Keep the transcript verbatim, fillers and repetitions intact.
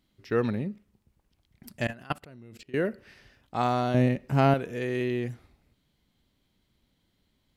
Germany. And after I moved here, I had a